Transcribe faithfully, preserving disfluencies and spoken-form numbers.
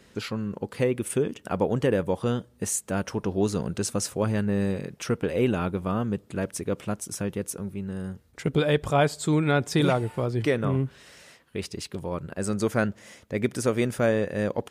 ist schon okay gefüllt, aber unter der Woche ist da tote Hose und das, was vorher eine Triple-A-Lage war mit Leipziger Platz, ist halt jetzt irgendwie eine Triple-A-Preis zu einer C-Lage quasi. Genau. Mhm. Richtig geworden. Also insofern, da gibt es auf jeden Fall äh,